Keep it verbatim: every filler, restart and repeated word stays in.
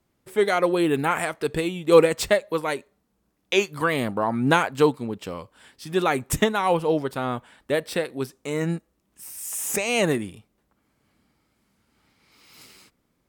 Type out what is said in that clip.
figure out a way to not have to pay you. Yo, that check was like eight grand, bro. I'm not joking with y'all. She did like ten hours overtime. That check was insanity.